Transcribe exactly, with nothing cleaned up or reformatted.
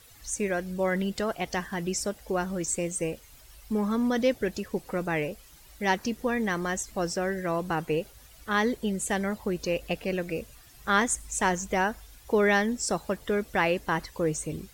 চিৰত বৰ্ণিত এটা হাদিছত কোৱা হৈছে যে মুহাম্মাদে প্ৰতি শুক্ৰবাৰে ৰাতিপুৱাৰ নামাজ ফজৰ-ৰ বাবে আল-ইনছানৰ সৈতে একেলগে আছ-ছাজদা কোৰাণ ছয়সত্তৰ প্ৰায়ে পাঠ কৰিছিল।